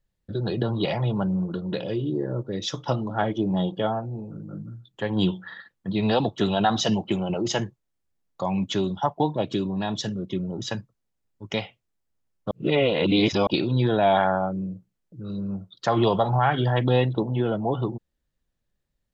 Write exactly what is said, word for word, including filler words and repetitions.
Tôi nghĩ đơn giản thì mình đừng để ý ờ, về xuất thân của hai trường này cho cho nhiều. Mình chỉ nhớ một trường là nam sinh, một trường là nữ sinh, còn trường Hóc là trường nam sinh và trường nữ sinh. Ok. Yeah, thì đó kiểu như là um, trau dồi văn hóa giữa hai bên cũng như là mối hữu